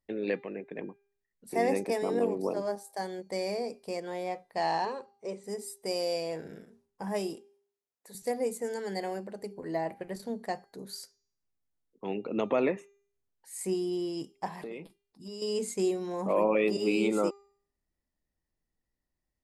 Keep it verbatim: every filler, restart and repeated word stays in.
le pone crema. Y ¿Sabes dicen que que a mí está me muy gustó bueno. bastante que no hay acá? Es este, mm, ay, ustedes le dicen de una manera muy particular, pero es un cactus. ¿Con nopales? Sí, ah, Sí. riquísimo, Oh, sí, riquísimo. los